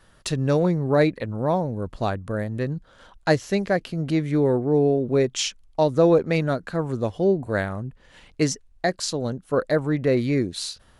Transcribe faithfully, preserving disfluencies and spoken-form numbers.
"To knowing right and wrong," replied Brandon. "I think I can give you a rule which, although it may not cover the whole ground, is excellent for everyday use.